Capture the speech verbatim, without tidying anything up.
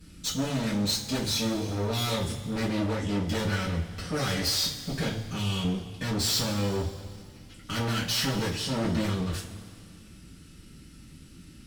Williams gives you a lot of maybe what you get out of Price. Okay. Um, and so I'm not sure that he would be on the